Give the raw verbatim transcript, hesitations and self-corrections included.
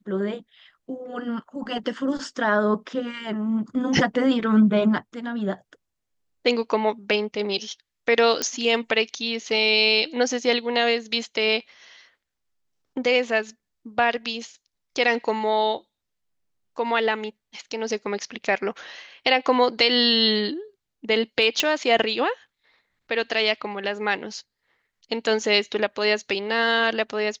de un juguete frustrado que n- nunca te dieron de, na- de Navidad? Tengo como veinte mil, pero siempre quise, no sé si alguna vez viste de esas Barbies que eran como, como a la mitad, es que no sé cómo explicarlo, eran como del, del pecho hacia arriba, pero traía como las manos. Entonces tú la podías peinar, la podías